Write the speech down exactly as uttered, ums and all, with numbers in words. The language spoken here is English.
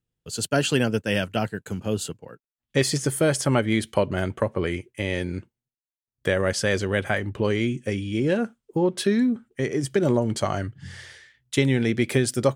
especially now that they have Docker Compose support. This is the first time I've used Podman properly in, dare I say, as a Red Hat employee, a year or two. It's been a long time, genuinely, because the Docker